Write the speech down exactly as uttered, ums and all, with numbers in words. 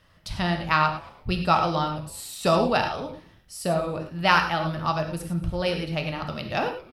turned out we got along so well. So that element of it was completely taken out the window.